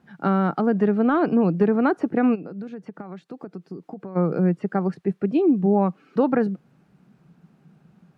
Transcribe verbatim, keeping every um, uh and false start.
Але деревина, ну, деревина – це прям дуже цікава штука. Тут купа цікавих співпадінь, бо добре